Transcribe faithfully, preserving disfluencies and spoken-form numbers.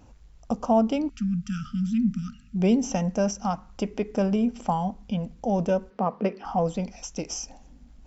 According to the Housing Board, bin centres are typically found in older public housing estates.